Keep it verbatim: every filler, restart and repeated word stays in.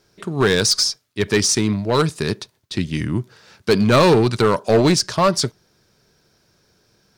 risks if they seem worth it to you, but know that there are always consequences